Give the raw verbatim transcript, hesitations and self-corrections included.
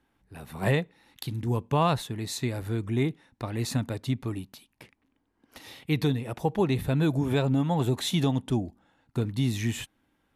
La vraie, qui ne doit pas se laisser aveugler par les sympathies politiques. Et tenez, à propos des fameux gouvernements occidentaux, comme disent juste